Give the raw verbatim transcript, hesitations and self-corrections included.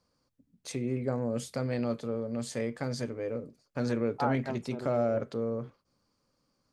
Sí, digamos, también otro, no sé, Cancerbero. Cancerbero Ah, también critica Canserbero. harto.